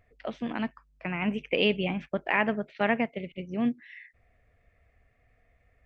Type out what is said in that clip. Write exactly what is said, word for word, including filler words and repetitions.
اصلا انا ك- كان عندي اكتئاب يعني، فكنت قاعده بتفرج على التلفزيون